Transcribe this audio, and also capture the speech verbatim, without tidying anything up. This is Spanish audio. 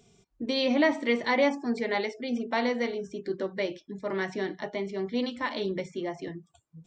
Dirige las tres áreas funcionales principales del Instituto Beck: información, atención clínica e investigación.